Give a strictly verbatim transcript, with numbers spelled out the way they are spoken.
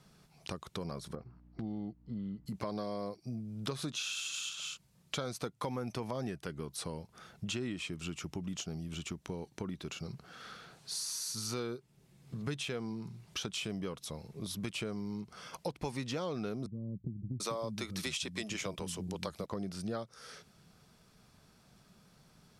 tak to nazwę. I, i, i pana dosyć częste komentowanie tego, co dzieje się w życiu publicznym i w życiu po, politycznym, z byciem przedsiębiorcą, z byciem odpowiedzialnym za tych dwieście pięćdziesiąt osób, bo tak na koniec dnia